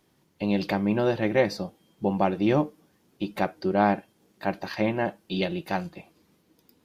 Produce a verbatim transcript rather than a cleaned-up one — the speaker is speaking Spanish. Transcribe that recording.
En el camino de regreso, bombardeó y capturar Cartagena y Alicante.